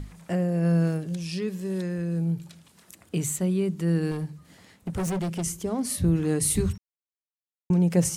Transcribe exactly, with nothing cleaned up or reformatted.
Euh, je veux essayer de, de poser des questions sur, sur la communication